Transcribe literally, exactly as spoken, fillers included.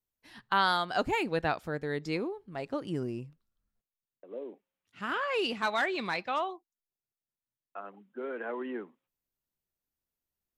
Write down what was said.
Um, okay, without further ado, Michael Ealy. Hello. Hi, how are you, Michael? I'm good. How are you?